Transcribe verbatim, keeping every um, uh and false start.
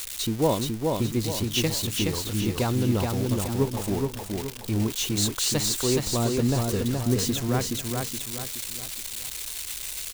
He visited Chesterfield and began the novel of Rookwood, in which he successfully applied the method of Missus Ragged.